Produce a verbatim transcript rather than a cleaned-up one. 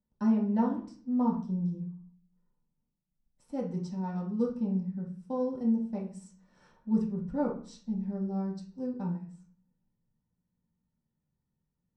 I am not mocking you," said the child, looking her full in the face, with reproach in her large blue eyes.